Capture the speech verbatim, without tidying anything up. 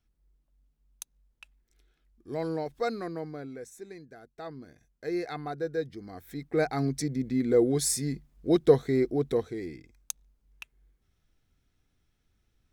Lɔlɔ̃ ƒe nɔnɔme le cylinder tame eye amadede dzomafi kple aŋutiɖiɖi le wo si wotɔxɛ wotɔxɛ.